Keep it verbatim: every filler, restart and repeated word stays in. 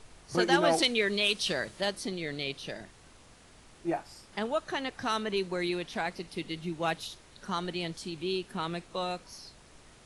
So but, that was know, in your nature. That's in your nature. Yes. And what kind of comedy were you attracted to? Did you watch comedy on T V, comic books?